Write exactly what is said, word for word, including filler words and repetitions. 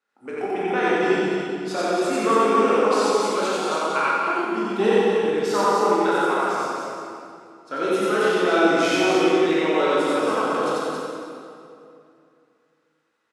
Mais comme il m'a dit, ça veut dire donc que nous devons aussi être responsables à tout bulletin de licence en pharmacie. Ça veut dire que la légion de